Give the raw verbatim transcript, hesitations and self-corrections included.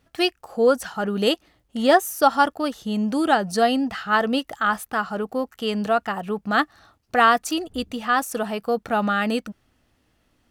तात्त्विक खोजहरूले यस सहरको हिन्दु र जैन धार्मिक आस्थाहरूको केन्द्रका रूपमा प्राचीन इतिहास रहेको प्रमाणित